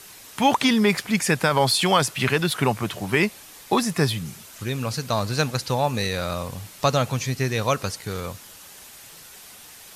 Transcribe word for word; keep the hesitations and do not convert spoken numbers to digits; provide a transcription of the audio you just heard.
pour qu'il m'explique cette invention inspirée de ce que l'on peut trouver aux États-Unis. Je voulais me lancer dans un deuxième restaurant, mais euh, pas dans la continuité des rôles parce que